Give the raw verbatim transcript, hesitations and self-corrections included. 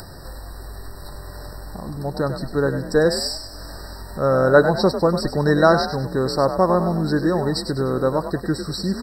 Augmenter un petit peu la vitesse. Euh, la grande chose, le problème, c'est qu'on est lâche, donc euh, ça va pas vraiment nous aider, on risque d'avoir quelques soucis.